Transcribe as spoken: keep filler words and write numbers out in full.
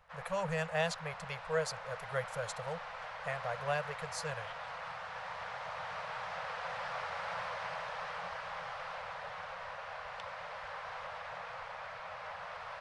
The Kohen asked me to be present at the great festival, and I gladly consented.